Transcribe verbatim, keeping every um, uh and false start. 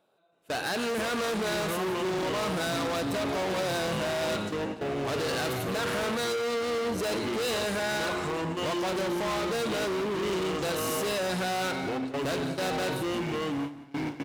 فألهمها فجورها وتقواها قد أفلح من زكاها وقد خاب من دساها كذبت